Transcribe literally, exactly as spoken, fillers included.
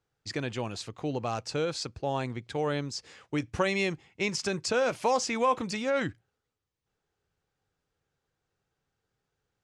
He's going to join us for Coolabah Turf, supplying Victorians with premium instant turf. Fossey, welcome to you.